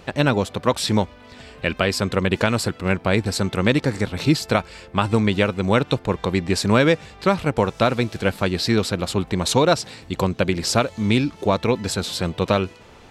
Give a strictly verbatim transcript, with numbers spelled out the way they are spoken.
en agosto próximo. El país centroamericano es el primer país de Centroamérica que registra más de un millar de muertos por covid diecinueve, tras reportar veintitrés fallecidos en las últimas horas y contabilizar mil cuatro decesos en total.